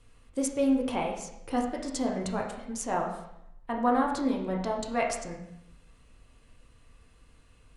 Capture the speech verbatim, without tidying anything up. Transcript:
This being the case, Cuthbert determined to act for himself, and one afternoon went down to Rexton.